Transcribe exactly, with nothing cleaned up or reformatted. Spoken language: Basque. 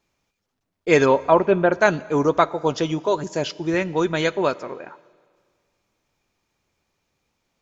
Edo, aurten bertan, Europako Kontseiluko Giza Eskubideen Goi Mailako Batzordea.